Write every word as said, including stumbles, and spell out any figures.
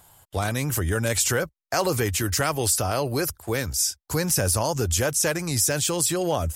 Planning for your next trip? Elevate your travel style with Quince. Quince has all the jet-setting essentials you'll want